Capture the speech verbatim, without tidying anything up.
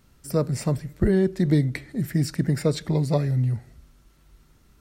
Must happen something pretty big if he's keeping such a close eye on you.